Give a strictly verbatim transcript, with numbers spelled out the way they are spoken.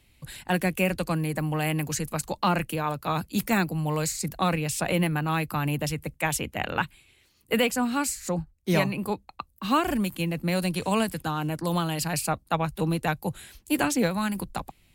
älkää kertoko niitä mulle ennen kuin sit vasta kun arki alkaa. Ikään kuin mulla olisi sit arjessa enemmän aikaa niitä sitten käsitellä. Et eikö se ole hassu? Joo. Ja niin kuin harmikin, että me jotenkin oletetaan, että lomalla ei saisi tapahtua mitään, kun niitä asioita vaan niin kuin tapahtuu.